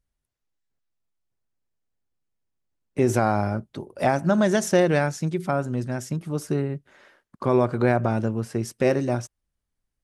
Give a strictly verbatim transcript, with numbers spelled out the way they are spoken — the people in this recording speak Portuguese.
Exato. É, a- não, mas é sério, é assim que faz mesmo. É assim que você coloca goiabada. Você espera ele assar.